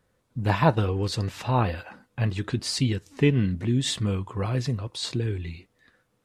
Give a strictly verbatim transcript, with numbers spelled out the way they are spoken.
The heather was on fire, and you could see a thin blue smoke rising up slowly.